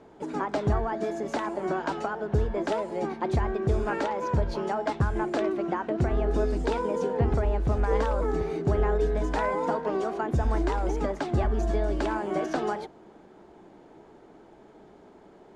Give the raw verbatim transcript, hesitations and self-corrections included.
I don't know why this has happened, but I probably deserve it. I tried to do my best, but you know that I'm not perfect. I've been praying for forgiveness, you've been praying for my health. When I leave this earth, hoping you'll find someone else, cause yeah, we still young, there's so much